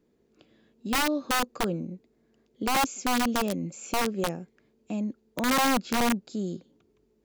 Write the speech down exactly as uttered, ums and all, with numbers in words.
Yeo Hoe Koon, Lim Swee Lian Sylvia and Oon Jin Gee.